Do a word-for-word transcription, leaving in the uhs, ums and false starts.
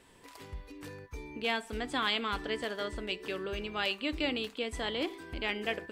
ഗ്യാസുമ്മ ചായ മാത്രമേ ചില ദിവസം വെക്കുള്ളൂ. ഇനി വൈകിയൊക്കെ എണീക്കുക വെച്ചാൽ രണ്ടടുപ്പ്